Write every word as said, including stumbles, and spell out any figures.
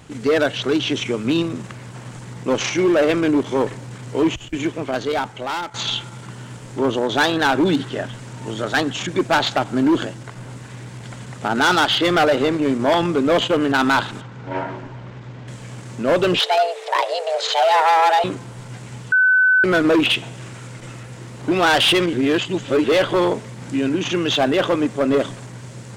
der Schleisches Yomim, no Shula Hemenucho, euch zu suchen, für sie ein Platz, wo soll sein ein ruhiger, wo soll sein zugepasst auf Menuche. Vanan Hashem Alehem Yomim, benosso min Amachni. Nodem steht, Rahim in Seyaharein, immer Moshe. Kuma Hashem, wie Yosnu Feurecho, wie Yonushu Mesanecho Miponecho.